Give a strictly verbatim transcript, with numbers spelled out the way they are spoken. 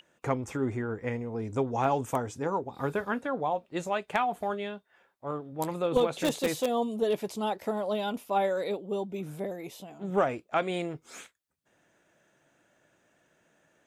come through here annually. The wildfires. There are, are there aren't there wild? Is like California or one of those Look, western just states? Just assume that if it's not currently on fire, it will be very soon. Right. I mean,